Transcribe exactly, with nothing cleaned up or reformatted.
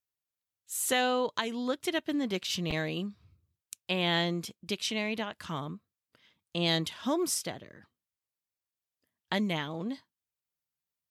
So I looked it up in the dictionary and dictionary dot com, and homesteader, a noun,